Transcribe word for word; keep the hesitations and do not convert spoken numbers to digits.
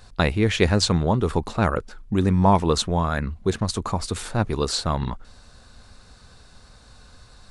I hear she has some wonderful claret, really marvellous wine, which must have cost a fabulous sum.